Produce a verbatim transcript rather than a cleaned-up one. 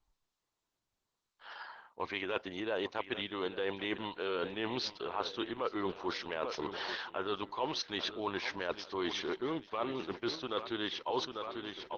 Und wie gesagt, in jeder Etappe, die du in deinem Leben äh, nimmst, hast du immer irgendwo Schmerzen. Also du kommst nicht ohne Schmerz durch. Irgendwann bist du natürlich ausgebrannt,